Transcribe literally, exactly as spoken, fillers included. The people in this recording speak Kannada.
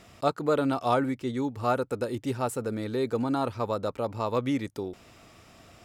ಅಕ್ಬರನ ಆಳ್ವಿಕೆಯು ಭಾರತದ ಇತಿಹಾಸದ ಮೇಲೆ ಗಮನಾರ್ಹವಾದ ಪ್ರಭಾವ ಬೀರಿತು.